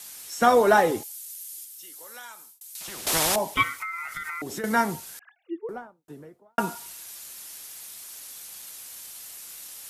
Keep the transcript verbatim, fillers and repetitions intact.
Sau này chỉ có làm chịu khó đủ siêng năng, chỉ có làm thì mới quan.